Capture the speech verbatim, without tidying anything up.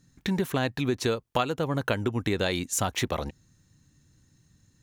ട്ടിന്റെ ഫ്ളാറ്റിൽ വെച്ച് പലതവണ കണ്ടുമുട്ടിയതായി സാക്ഷി പറഞ്ഞു.